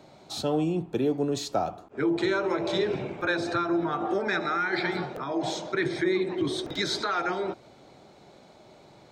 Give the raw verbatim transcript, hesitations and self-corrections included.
e emprego no Estado. Eu quero aqui prestar uma homenagem aos prefeitos que estarão